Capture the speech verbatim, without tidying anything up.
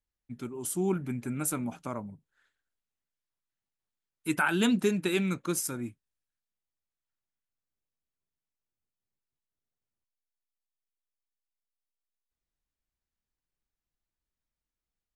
بنت الاصول، بنت الناس المحترمه. اتعلمت انت ايه من القصه دي؟